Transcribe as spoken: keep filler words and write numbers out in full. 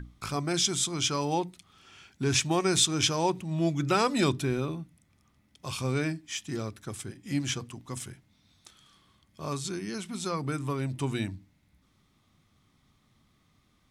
חמש עשרה שעות ל-שמונה עשרה שעות מוקדם יותר אחרי שתיית קפה, אם שתו קפה. אז יש בזה הרבה דברים טובים.